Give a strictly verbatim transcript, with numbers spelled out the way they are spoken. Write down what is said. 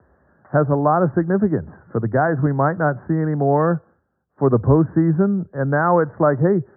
has a lot of significance for the guys we might not see anymore for the postseason. And now it's like, hey,